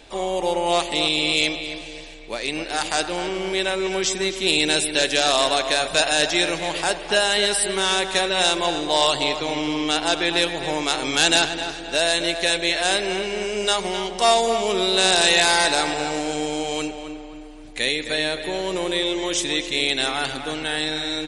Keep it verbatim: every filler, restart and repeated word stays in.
الرحيم وإن أحد من المشركين استجارك فأجره حتى يسمع كلام الله ثم أبلغه مأمنه ذلك بأنهم قوم لا يعلمون كيف يكون للمشركين عهد عند